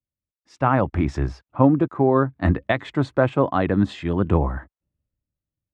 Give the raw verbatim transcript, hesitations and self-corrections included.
Style pieces, home decor, and extra special items she'll adore.